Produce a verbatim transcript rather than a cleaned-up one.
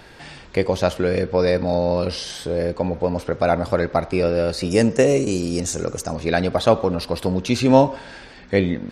qué cosas podemos, eh, cómo podemos preparar mejor el partido siguiente, y eso es lo que estamos. Y el año pasado pues nos costó muchísimo. El,